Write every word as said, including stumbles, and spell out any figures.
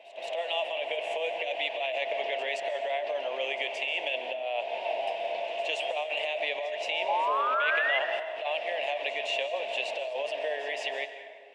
Starting off on a good foot, got beat by a heck of a good race car driver and a really good team, and uh, just proud and happy of our team for making the down here and having a good show. It just uh, wasn't very racy race.